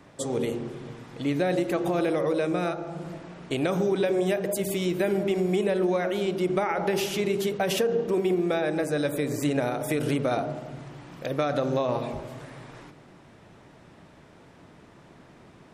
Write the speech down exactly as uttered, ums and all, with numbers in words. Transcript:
ورسوله. لذلك قال العلماء إنه لم يأت في ذنب من الوعيد بعد الشرك أشد مما نزل في الزنا في الربا. عباد الله،